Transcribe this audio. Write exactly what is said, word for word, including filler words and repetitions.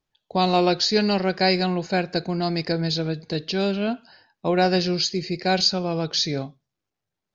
Quan l'elecció no recaiga en l'oferta econòmica més avantatjosa, haurà de justificar-se l'elecció.